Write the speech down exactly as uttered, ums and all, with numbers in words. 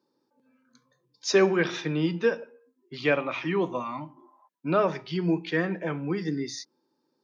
Ttawiɣ-ten-id gar leḥyuḍ-a neɣ deg yimukan am wid n issin.